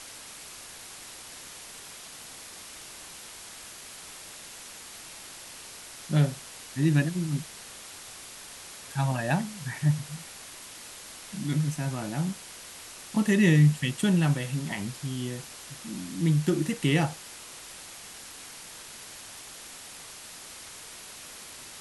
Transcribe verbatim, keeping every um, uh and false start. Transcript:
Ừ, thế thì vẫn xa vời lắm. Vẫn còn xa vời lắm. Có thế thì phải chuyên làm về hình ảnh thì mình tự thiết kế à?